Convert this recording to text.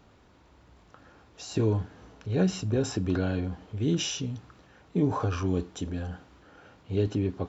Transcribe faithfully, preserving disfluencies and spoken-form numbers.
Все, я себя собираю, вещи и ухожу от тебя. Я тебе пока